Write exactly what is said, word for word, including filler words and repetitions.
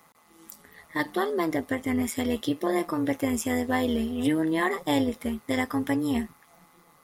Actualmente pertenece al equipo de competencia de baile Junior Elite de la compañía.